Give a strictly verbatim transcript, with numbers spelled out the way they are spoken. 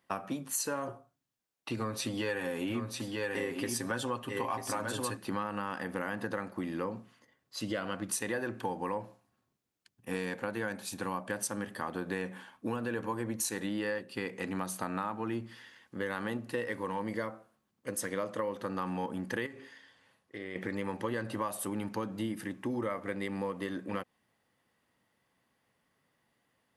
La pizza ti consiglierei, consiglierei eh, che se vai soprattutto eh, a pranzo in settimana è veramente tranquillo. Si chiama Pizzeria del Popolo. E praticamente si trova a Piazza Mercato ed è una delle poche pizzerie che è rimasta a Napoli, veramente economica. Pensa che l'altra volta andammo in tre e prendemmo un po' di antipasto, quindi un po' di frittura, prendemmo del- una